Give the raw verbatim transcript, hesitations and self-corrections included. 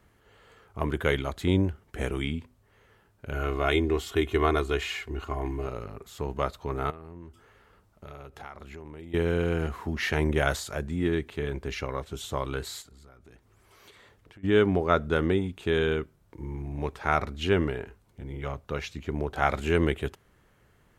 آمریکای لاتین، پرویی، و این نسخه‌ای که من ازش میخوام صحبت کنم ترجمه هوشنگ اسعدیه که انتشارات ثالث زده. توی مقدمه‌ای که مترجمه، یعنی یادداشتی که مترجمه که